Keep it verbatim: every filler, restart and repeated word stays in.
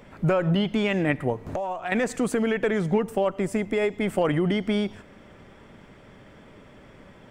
the D T N network. Or N S two simulator is good for T C P I P, for U D P,